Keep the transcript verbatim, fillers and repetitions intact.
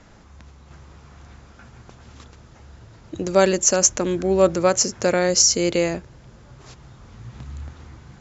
два лица стамбула двадцать вторая серия